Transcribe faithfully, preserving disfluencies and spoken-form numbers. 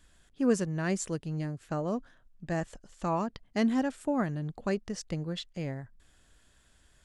He was a nice-looking young fellow, Beth thought, and had a foreign and quite distinguished air.